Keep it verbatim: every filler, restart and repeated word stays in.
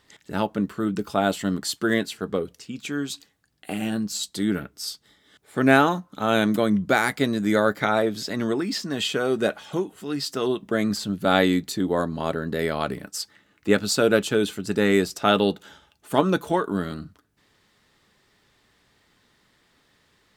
to help improve the classroom experience for both teachers and students. For now, I'm going back into the archives and releasing a show that hopefully still brings some value to our modern day audience. The episode I chose for today is titled From the Courtroom.